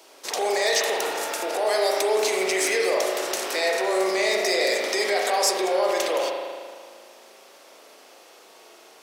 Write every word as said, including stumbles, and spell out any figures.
Com o médico, o qual relatou que o indivíduo é, provavelmente teve a causa do óbito